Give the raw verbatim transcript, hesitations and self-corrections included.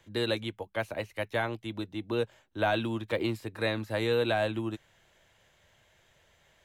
ada lagi podcast Ais Kacang, tiba-tiba lalu dekat Instagram saya, lalu